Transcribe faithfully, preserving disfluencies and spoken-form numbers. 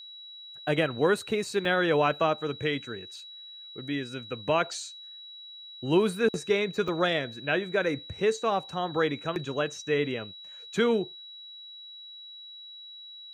again, worst case scenario I thought for the Patriots would be as if the Bucs lose this game to the Rams. Now you've got a pissed off Tom Brady coming to Gillette Stadium to